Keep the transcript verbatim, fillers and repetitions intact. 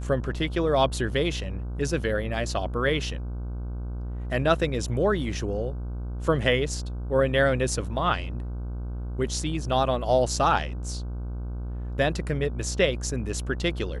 from particular observation is a very nice operation. And nothing is more usual from haste or a narrowness of mind, which sees not on all sides, than to commit mistakes in this particular.